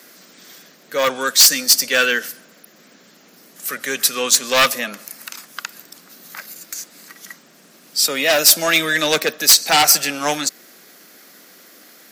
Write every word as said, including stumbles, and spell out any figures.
God works things together for good to those who love him. So yeah, this morning we're going to look at this passage in Romans